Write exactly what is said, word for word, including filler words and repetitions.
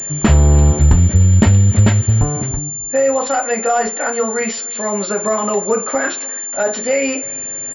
Hey, what's happening guys? Daniel Reese from Zebrano Woodcraft. Uh, today